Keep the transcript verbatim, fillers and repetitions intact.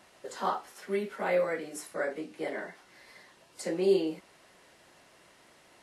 The top three priorities for a beginner. To me,